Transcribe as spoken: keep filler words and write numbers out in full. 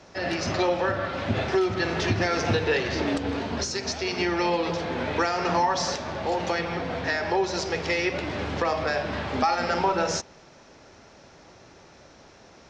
Kennedy's Clover, approved in two thousand eight. A sixteen year old brown horse owned by uh, Moses McCabe from uh, Ballinamuddas.